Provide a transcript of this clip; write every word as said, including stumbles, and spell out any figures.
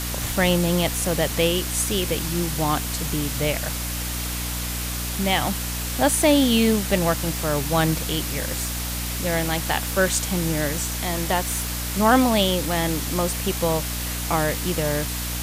framing it so that they see that you want to be there. Now, let's say you've been working for one to eight years. You're in like that first ten years, and that's normally when most people are either